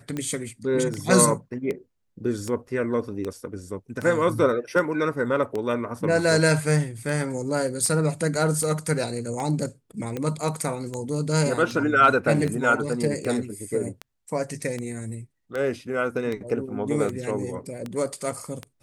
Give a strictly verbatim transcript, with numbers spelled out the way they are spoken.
مش مش مش هتلاحظها. بالظبط هي بالظبط هي اللقطه دي يا اسطى، بالظبط انت فاهم قصدي، انا مش فاهم، قول لي انا فاهمها لك والله اللي حصل لا لا بالظبط. لا، فاهم فاهم والله، بس انا محتاج ارز اكتر يعني، لو عندك معلومات اكتر عن الموضوع ده يا باشا يعني لينا قعده تانيه، نتكلم في لينا قعده موضوع تانيه تاني نتكلم يعني، في الحكايه في دي. في وقت تاني يعني. ماشي، لينا قعده تانيه نتكلم في الموضوع ده ان شاء يعني الله. انت الوقت اتأخر.